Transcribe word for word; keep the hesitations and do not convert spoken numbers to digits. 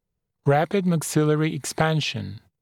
Rapid maxillary expansion.